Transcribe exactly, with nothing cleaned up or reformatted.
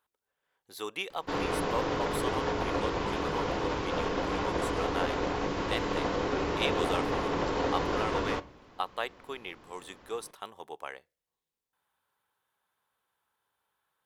যদি আপুনি ষ্টক অপ্চনত বৃহৎ পৰিমাণৰ ধন বিনিয়োগ কৰিব বিচৰা নাই, তেন্তে এই বজাৰখনো আপোনাৰ বাবে আটাইতকৈ নিৰ্ভৰযোগ্য স্থান হ'ব পাৰে।